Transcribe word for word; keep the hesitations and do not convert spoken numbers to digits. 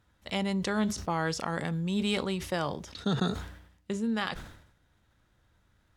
and endurance bars are immediately filled. Isn't that